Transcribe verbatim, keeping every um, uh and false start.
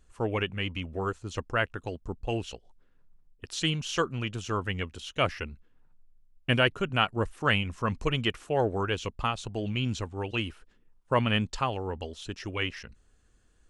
for what it may be worth as a practical proposal. It seems certainly deserving of discussion, and I could not refrain from putting it forward as a possible means of relief from an intolerable situation.